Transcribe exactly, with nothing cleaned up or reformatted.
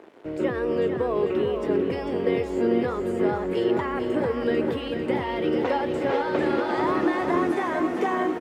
장을 보기 전 끝낼 순 없어 이 아픔을 기다린 것처럼